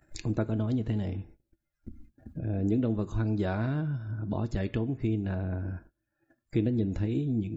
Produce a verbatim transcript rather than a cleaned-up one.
Ông ta có nói như thế này: à, những động vật hoang dã bỏ chạy trốn khi là khi nó nhìn thấy những